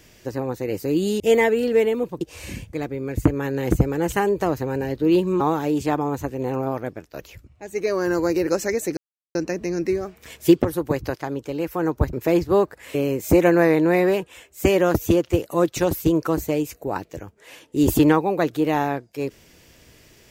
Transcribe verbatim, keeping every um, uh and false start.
Entonces vamos a hacer eso. Y en abril veremos, porque la primera semana es Semana Santa o Semana de Turismo, ¿no? Ahí ya vamos a tener nuevo repertorio. Así que bueno, cualquier cosa que se contacten contigo. Sí, por supuesto, está mi teléfono pues en Facebook, eh, cero nueve nueve, cero siete ocho, cinco seis cuatro. Y si no, con cualquiera que